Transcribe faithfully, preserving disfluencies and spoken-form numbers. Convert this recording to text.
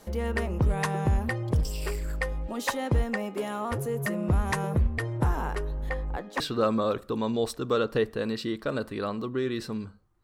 Dear Ben cry, Moshebe maybe I ought it in my ah. Så där mörkt och man måste börja titta in i kikaren lite grann. Då blir det som